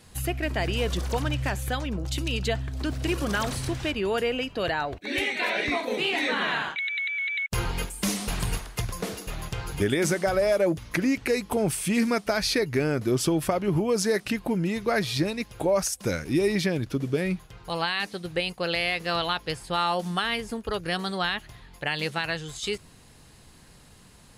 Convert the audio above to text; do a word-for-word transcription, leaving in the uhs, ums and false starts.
Secretaria de Comunicação e Multimídia do Tribunal Superior Eleitoral. Clica e confirma! Beleza, galera? O Clica e Confirma tá chegando. Eu sou o Fábio Ruas e aqui comigo a Jane Costa. E aí, Jane, tudo bem? Olá, tudo bem, colega? Olá, pessoal. Mais um programa no ar para levar a justiça